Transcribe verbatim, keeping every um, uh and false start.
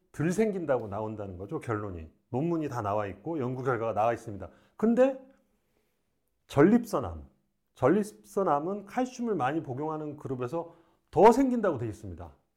덜 생긴다고 나온다는 거죠, 결론이. 논문이 다 나와 있고 연구 결과가 나와 있습니다. 근데 전립선암, 전립선암은 칼슘을 많이 복용하는 그룹에서 더 생긴다고 되어 있습니다.